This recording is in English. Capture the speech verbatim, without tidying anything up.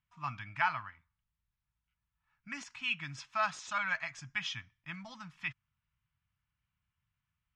London Gallery. Miss Keegan's first solo exhibition in more than fifty